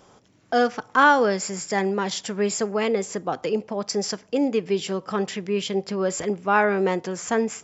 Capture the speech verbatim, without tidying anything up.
Earth Hours has done much to raise awareness about the importance of individual contribution towards environmental sustainability.